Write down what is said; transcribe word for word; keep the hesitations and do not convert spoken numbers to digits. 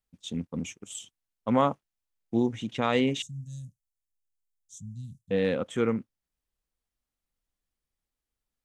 için konuşuruz. Ama bu hikayeyi şimdi, şimdi e, atıyorum